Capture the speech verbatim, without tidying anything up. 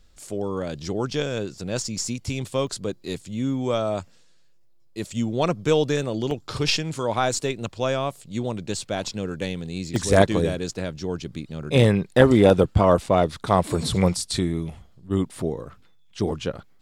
for uh, Georgia. It's an S E C team, folks, but if you uh, if you want to build in a little cushion for Ohio State in the playoff, you want to dispatch Notre Dame, and the easiest exactly. way to do that is to have Georgia beat Notre Dame. And every other Power Five conference wants to root for Georgia.